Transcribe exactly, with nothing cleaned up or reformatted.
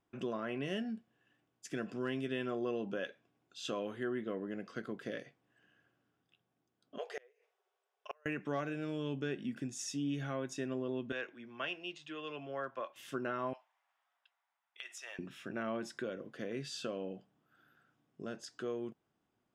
line in, it's going to bring it in a little bit. So here we go. We're going to click OK. Okay. Alright, it brought it in a little bit. You can see how it's in a little bit. We might need to do a little more, but for now, it's in. For now, it's good. Okay, so let's go